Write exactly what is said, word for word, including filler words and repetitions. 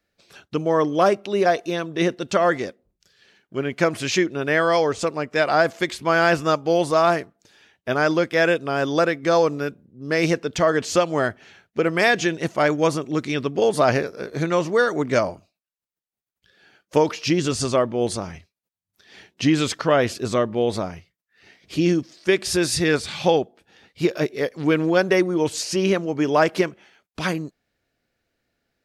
the more likely I am to hit the target. When it comes to shooting an arrow or something like that, I fix my eyes on that bullseye and I look at it and I let it go and it may hit the target somewhere. But imagine if I wasn't looking at the bullseye, who knows where it would go? Folks, Jesus is our bullseye. Jesus Christ is our bullseye. He who fixes his hope. He, when one day we will see him, we'll be like him. By